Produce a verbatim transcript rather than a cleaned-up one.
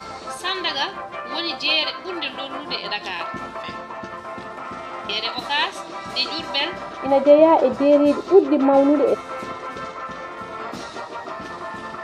Sandaga woni jeere ɓurde dollude e Dakar. Jeere Okas de Diourbel ina jeeya e jeeriɗi ɓurɗi mawnude e